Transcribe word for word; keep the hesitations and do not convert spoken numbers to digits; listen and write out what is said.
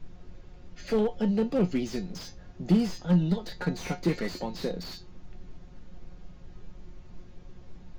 For a number of reasons, these are not constructive responses.